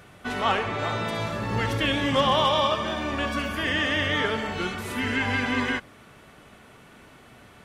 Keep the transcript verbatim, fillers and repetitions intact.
Durch den Morgen mit wehenden Zügen